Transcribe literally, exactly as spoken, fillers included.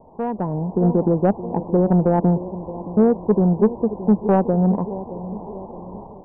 Vorgang, den wir dir jetzt erklären werden, zählt zu den wichtigsten Vorgängen